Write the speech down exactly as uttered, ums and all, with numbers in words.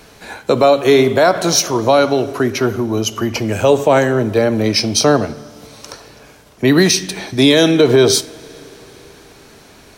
about a Baptist revival preacher who was preaching a hellfire and damnation sermon. And he reached the end of his